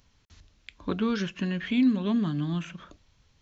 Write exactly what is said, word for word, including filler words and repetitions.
художественный фильм ломоносов